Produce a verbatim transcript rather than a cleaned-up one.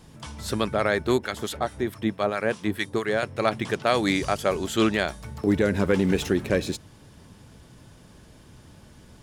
Sementara itu, kasus aktif di Ballarat di Victoria telah diketahui asal-usulnya. We don't have any mystery cases.